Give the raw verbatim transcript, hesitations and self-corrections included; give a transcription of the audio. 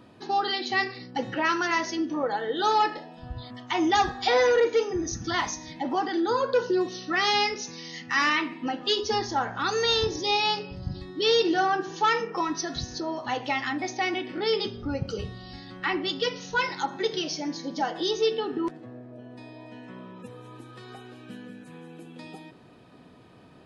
Modulation, my grammar has improved a lot. I love everything in this class. I got a lot of new friends and my teachers are amazing. We learn fun concepts so I can understand it really quickly. And we get fun applications which are easy to do.